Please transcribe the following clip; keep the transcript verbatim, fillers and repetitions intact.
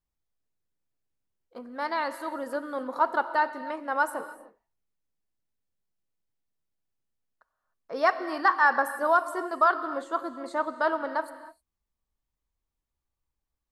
المنع الصغري ضمن المخاطرة بتاعة المهنة مثلا. يا ابني لا، بس هو في سن برضو مش واخد مش هاخد باله من نفسه.